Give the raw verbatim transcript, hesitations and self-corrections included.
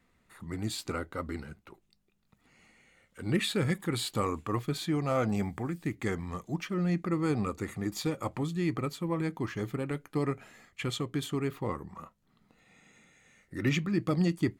ministra kabinetu. Než se hacker stal profesionálním politikem, učil nejprve na technice a později pracoval jako šéfredaktor časopisu Reforma. Když byly paměti